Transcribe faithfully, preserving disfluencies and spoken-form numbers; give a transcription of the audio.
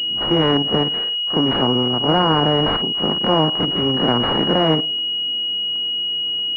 Niente, cominciamo a lavorare sul prototipi in gran segreto.